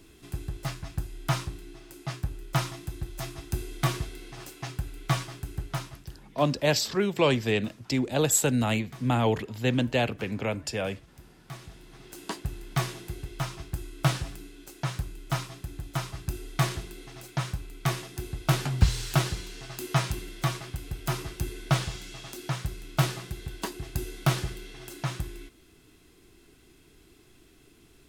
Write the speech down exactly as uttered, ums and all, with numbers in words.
Ond ers rhyw flwyddyn, dyw elusennau mawr ddim yn derbyn grantiau.